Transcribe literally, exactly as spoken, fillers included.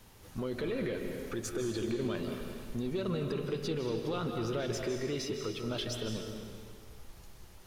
Мой коллега, представитель Германии, неверно интерпретировал план израильской агрессии против нашей страны.